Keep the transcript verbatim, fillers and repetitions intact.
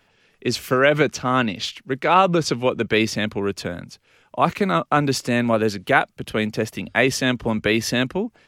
is forever tarnished, regardless of what the B sample returns. I can understand why there's a gap between testing A sample and B sample